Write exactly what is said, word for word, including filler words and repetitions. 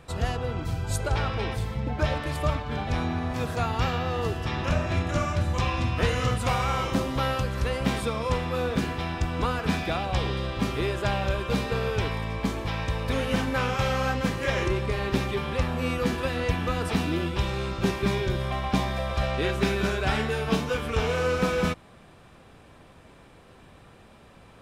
Ze hebben stapels, bekers van puur goud. Bekers van heel Zwaluw maakt geen zomer, maar het kou is uit de lucht. Toen je naar me keek en ik je blik niet ontweek, was ik niet beducht. Is dit het einde van de vlucht?